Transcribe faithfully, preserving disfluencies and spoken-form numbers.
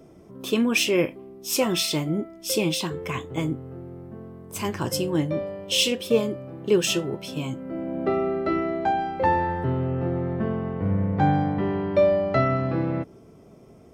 题目是向神献上感恩，参考经文诗篇六十五篇。